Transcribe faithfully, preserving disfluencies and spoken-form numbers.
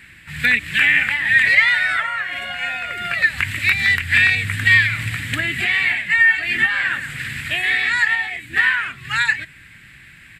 Think now. Yeah. It pays now. We can. We must. It pays now.